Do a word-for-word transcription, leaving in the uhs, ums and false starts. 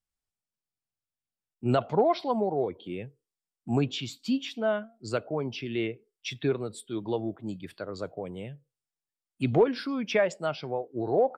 На прошлом уроке мы частично закончили четырнадцатую главу книги Второзакония, и большую часть нашего урока